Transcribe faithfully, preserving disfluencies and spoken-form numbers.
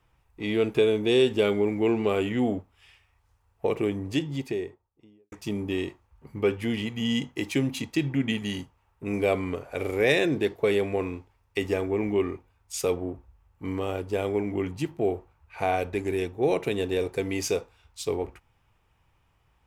yontere nde jangol ngol ma yu hoto jejjite yaltinde mbajjuji ɗi e comci tedduɗi ɗi ngam rende koye mon e jangol ngol sabu ma jangol ngol jippo ha degré goto ñande alkamisa so waktu